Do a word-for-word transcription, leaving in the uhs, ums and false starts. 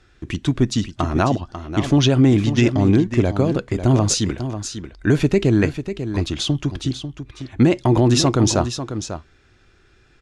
Depuis tout petit à un arbre, ils font germer l'idée en eux que la corde est invincible. Le fait est qu'elle l'est, quand ils sont tout petits. Mais en grandissant comme ça,